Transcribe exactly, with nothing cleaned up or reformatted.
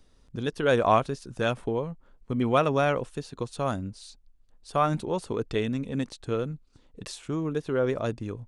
The literary artist, therefore, will be well aware of physical science, science also attaining in its turn its true literary ideal.